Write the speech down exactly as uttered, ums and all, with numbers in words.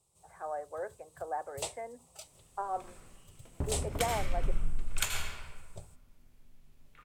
how I work and collaboration. Um, it, again, like it's